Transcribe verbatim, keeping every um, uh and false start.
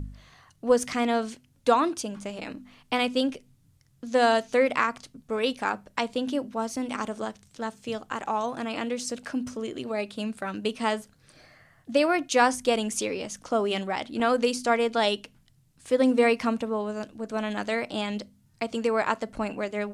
was kind of daunting to him. And I think the third act breakup, I think it wasn't out of left, left field at all, and I understood completely where it came from, because they were just getting serious, Chloe and Red. You know, they started, like, feeling very comfortable with with one another, and I think they were at the point where they